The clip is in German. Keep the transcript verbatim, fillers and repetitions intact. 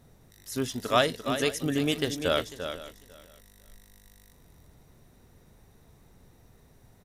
Zwischen drei und sechs Millimeter stark.